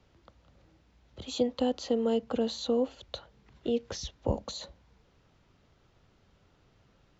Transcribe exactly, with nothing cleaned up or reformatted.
презентация майкрософт икс бокс